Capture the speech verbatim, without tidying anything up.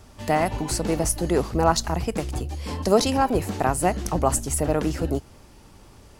Té působí ve studiu Chmelař architekti. Tvoří hlavně v Praze, oblasti severovýchodní